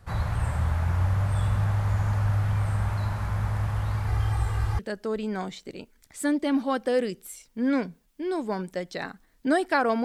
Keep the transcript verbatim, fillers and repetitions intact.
Ascultătorii noștri, suntem hotărâți. Nu, nu vom tăcea. Noi, ca români,